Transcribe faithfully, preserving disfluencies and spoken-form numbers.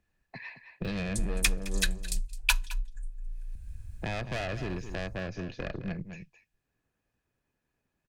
Bien, bien, bien, bien. Estaba fácil, estaba fácil realmente.